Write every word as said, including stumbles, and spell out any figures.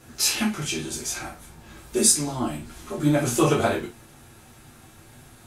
temperature does this have? This line, probably never thought about it,